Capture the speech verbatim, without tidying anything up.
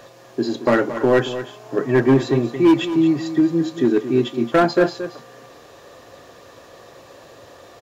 This is part of a course for introducing PhD students to the PhD process.